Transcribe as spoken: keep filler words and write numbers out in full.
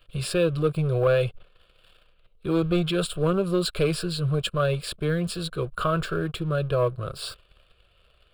He said, looking away, "It would be just one of those cases in which my experiences go contrary to my dogmas."